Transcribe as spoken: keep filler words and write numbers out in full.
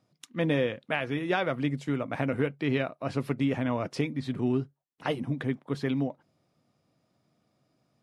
Men, øh, men altså, jeg er i hvert fald ikke i tvivl om, at han har hørt det her, og så fordi han har tænkt i sit hoved, nej, en hund kan ikke gå selvmord.